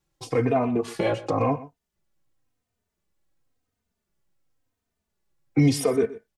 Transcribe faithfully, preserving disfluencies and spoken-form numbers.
nostra grande offerta, no? Mi state...